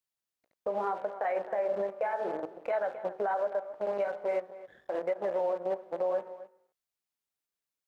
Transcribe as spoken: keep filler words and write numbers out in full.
तो वहाँ पर साइड साइड में क्या क्या रखूं, फ्लावर रखूं या फिर जैसे रोज रोज